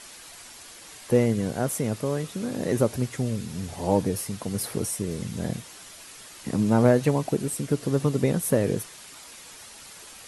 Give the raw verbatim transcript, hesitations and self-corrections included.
Tenho, assim, atualmente não é exatamente um, um hobby, assim, como se fosse, né? Na verdade é uma coisa, assim, que eu tô levando bem a sério.